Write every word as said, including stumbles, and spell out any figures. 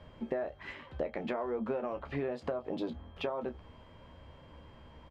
that that can draw real good on a computer and stuff, and just draw the